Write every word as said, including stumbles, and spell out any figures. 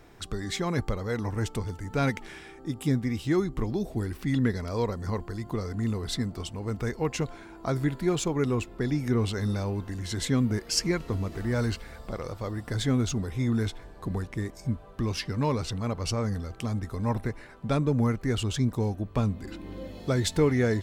expediciones para ver los restos del Titanic y quien dirigió y produjo el filme ganador a Mejor Película de mil novecientos noventa y ocho, advirtió sobre los peligros en la utilización de ciertos materiales para la fabricación de sumergibles como el que implosionó la semana pasada en el Atlántico Norte, dando muerte a sus cinco ocupantes. La historia y